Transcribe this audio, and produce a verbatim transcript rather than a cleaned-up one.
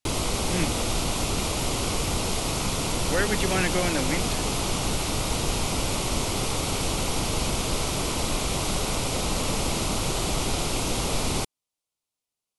Hmm. Where would you want to go in the winter?